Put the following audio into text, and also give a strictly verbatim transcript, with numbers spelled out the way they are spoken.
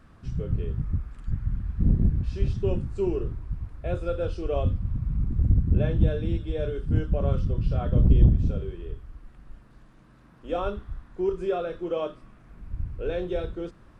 Spöké. Kristóf Czur, ezredes urat, lengyel légierő főparancsnoksága képviselőjét. Jan Kurdzialek urat, lengyel köz